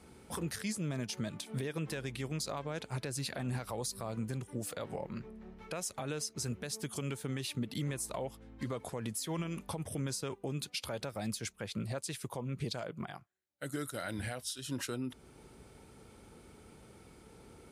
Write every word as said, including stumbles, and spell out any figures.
Auch im Krisenmanagement während der Regierungsarbeit hat er sich einen herausragenden Ruf erworben. Das alles sind beste Gründe für mich, mit ihm jetzt auch über Koalitionen, Kompromisse und Streitereien zu sprechen. Herzlich willkommen, Peter Altmaier. Herr Göke, einen herzlichen schönen